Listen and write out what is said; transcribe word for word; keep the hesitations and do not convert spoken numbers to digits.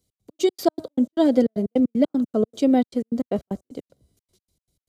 Bu gün saat on iki radələrində Milli Onkologiya Mərkəzində vəfat edib.